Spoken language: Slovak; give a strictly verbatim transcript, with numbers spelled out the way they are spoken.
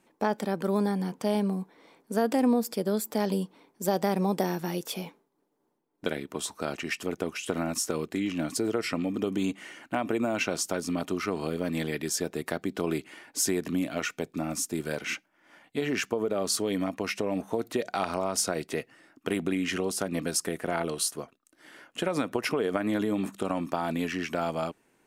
Pátra Bruna na tému Zadarmo ste dostali, zadarmo dávajte. Drahí poslucháči, štvrtok štrnásteho týždňa v cezročnom období nám prináša stať z Matúšovho evanjelia desiatej kapitoly siedmy až pätnásty verš. Ježiš povedal svojim apoštolom: Choďte a hlásajte, priblížilo sa nebeské kráľovstvo. Včera sme počuli evanjelium, v ktorom Pán Ježiš dáva